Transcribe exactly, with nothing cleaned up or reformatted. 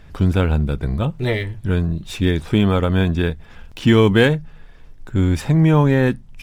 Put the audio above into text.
분사를 한다든가 네. 이런 식의 소위 말하면 이제 기업의 그 생명의